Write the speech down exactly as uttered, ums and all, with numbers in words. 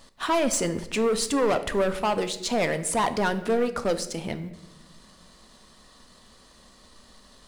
Hyacinth drew a stool up to her father's chair and sat down very close to him.